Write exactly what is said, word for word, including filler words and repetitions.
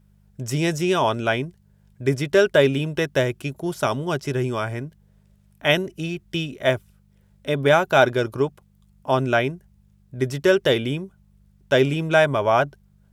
जीअं-जीअं online, digital तइलीम ते तहक़ीक़ूं साम्हूं अची रहियूं आहिनि, एन ई टी एफ ऐं ॿिया कारगर ग्रुप ऑनलाइन, डिजिटल तइलीम, तइलीम लाइ मवाद